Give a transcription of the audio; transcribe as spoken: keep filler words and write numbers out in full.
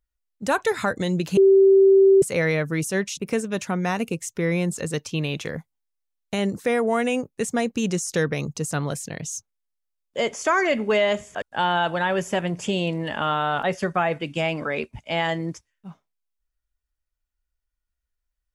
Doctor Hartman became this area of research because of a traumatic experience as a teenager. And fair warning, this might be disturbing to some listeners. It started with uh, when I was seventeen, uh, I survived a gang rape. And